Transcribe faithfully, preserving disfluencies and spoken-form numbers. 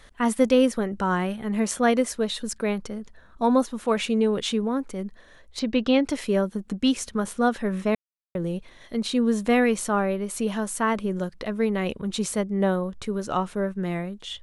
As the days went by, and her slightest wish was granted, almost before she knew what she wanted, she began to feel that the Beast must love her very dearly, and she was very sorry to see how sad he looked every night when she said no to his offer of marriage.